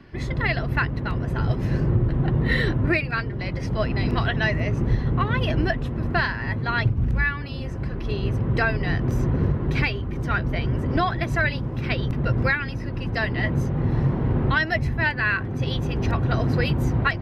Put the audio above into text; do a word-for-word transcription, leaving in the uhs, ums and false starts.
I should tell you a little fact about myself. Really randomly, I just thought, you know, you might not know this. I much prefer like brownies, cookies, donuts, cake type things. Not necessarily cake, but brownies, cookies, donuts. I much prefer that to eating chocolate or sweets. Like